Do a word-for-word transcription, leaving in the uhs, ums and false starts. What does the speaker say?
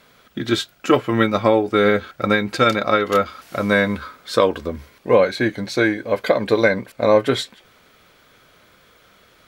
You just drop them in the hole there and then turn it over and then solder them. Right, so you can see I've cut them to length and I've just